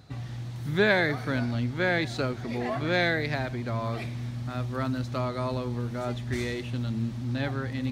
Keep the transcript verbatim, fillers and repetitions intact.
Very friendly, very sociable, very happy dog. I've run this dog all over God's creation and never any